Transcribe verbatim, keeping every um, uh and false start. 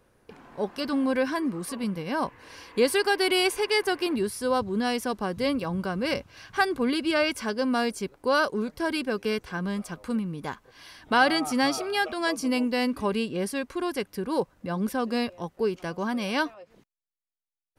어깨 동무를 한 모습인데요. 예술가들이 세계적인 뉴스와 문화에서 받은 영감을 한 볼리비아의 작은 마을 집과 울타리 벽에 담은 작품입니다. 마을은 지난 십 년 동안 진행된 거리 예술 프로젝트로 명성을 얻고 있다고 하네요.